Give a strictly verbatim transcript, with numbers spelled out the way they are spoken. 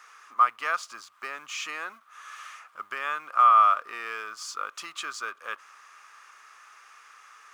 My guest is Ben Shin. Ben uh, is uh, teaches at, at